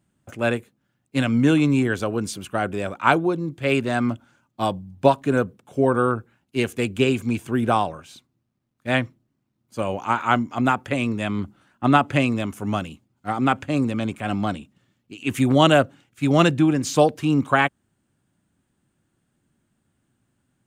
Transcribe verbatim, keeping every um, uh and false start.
Athletic. In a million years, I wouldn't subscribe to the Athletic. I wouldn't pay them a buck and a quarter if they gave me three dollars. Okay, so I, I'm I'm not paying them. I'm not paying them for money. I'm not paying them any kind of money. If you wanna, if you wanna do it in saltine crack.